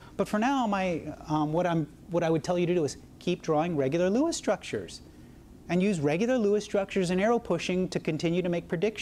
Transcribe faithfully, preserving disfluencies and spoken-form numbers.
But for now, my, um, what, I'm, what I would tell you to do is keep drawing regular Lewis structures and use regular Lewis structures and arrow pushing to continue to make predictions.